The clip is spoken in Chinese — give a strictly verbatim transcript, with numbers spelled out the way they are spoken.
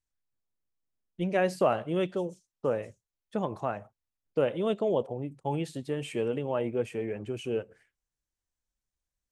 应该算，因为跟对就很快，对，因为跟我同一同一时间学的另外一个学员就是